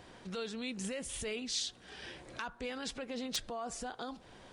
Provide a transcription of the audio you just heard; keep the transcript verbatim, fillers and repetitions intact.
dois mil e dezesseis, apenas para que a gente possa ampliar